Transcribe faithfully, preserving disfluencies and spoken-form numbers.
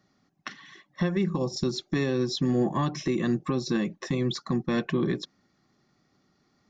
"Heavy Horses" bears more earthly and prosaic themes compared to its predecessor.